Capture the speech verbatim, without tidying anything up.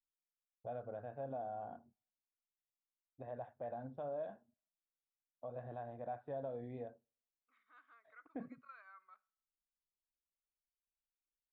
Claro, pero es desde la, desde la esperanza de, o desde la desgracia de lo vivido. Creo que un poquito de ambas.